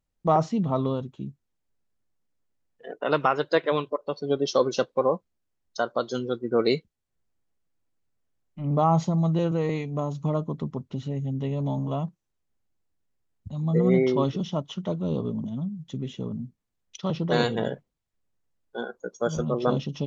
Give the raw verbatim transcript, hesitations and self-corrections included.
বাসই ভালো আর কি। আহ, তাহলে বাজেটটা কেমন পড়তেছে যদি সব হিসাব করো, চার পাঁচজন যদি ধরি? বাস আমাদের এই বাস ভাড়া কত পড়তেছে এখান থেকে মংলা? মানে মানে এই ছয়শো সাতশো টাকাই হবে মনে হয়, না কিছু বেশি হবে না, ছয়শো টাকা হ্যাঁ, ধরি। হ্যাঁ, আচ্ছা, ছয়শো ধরলাম। ছয়শো